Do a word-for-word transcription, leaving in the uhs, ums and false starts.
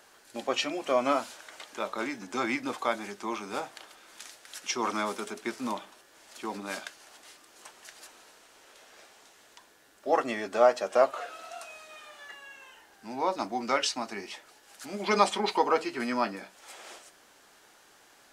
Но почему-то она... Так, а видно? Да, видно в камере тоже, да? Черное вот это пятно, темное. Пор не видать, а так... Ну ладно, будем дальше смотреть. Ну, уже на стружку обратите внимание.